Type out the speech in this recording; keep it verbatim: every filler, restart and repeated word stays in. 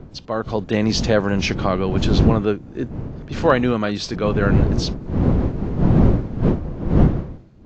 this bar called Danny's Tavern in Chicago, which is one of the... It, before I knew him, I used to go there, and it's